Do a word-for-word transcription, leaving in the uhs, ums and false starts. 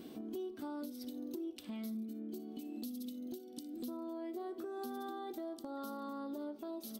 because we can. For the good of all of us,